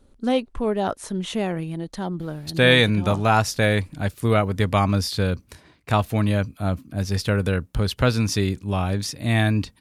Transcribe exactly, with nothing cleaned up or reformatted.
Lake poured out some sherry in a tumbler. Stay, and, and the last day, I flew out with the Obamas to California uh, as they started their post-presidency lives. And